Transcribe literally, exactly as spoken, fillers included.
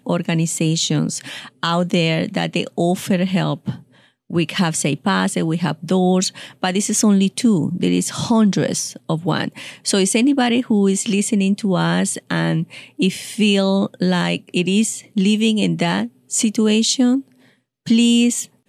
organizations out there that they offer help. We have SafePass, we have Doors, but this is only two. There is hundreds of one. So is anybody who is listening to us and if feel like it is living in that situation, please